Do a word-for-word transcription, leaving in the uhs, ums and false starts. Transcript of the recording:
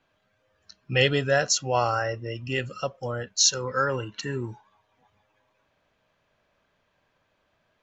Maybe that's why they give up on it so early, too.